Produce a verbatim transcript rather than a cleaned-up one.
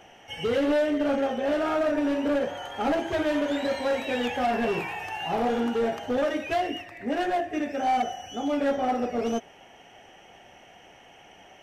தேவேந்திர வேளாளர்கள் என்று அழைக்க வேண்டும் என்று கோரிக்கை வைத்தார்கள். அவர்களுடைய கோரிக்கை நிறைவேற்றியிருக்கிறார் நம்முடைய பாரத பிரதமர்.